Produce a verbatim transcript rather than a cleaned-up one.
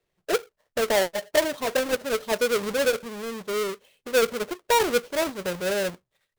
내가 어떤 가정을 잘 가지고 위로를 받는지 이걸 되게 색다르게 풀어주거든.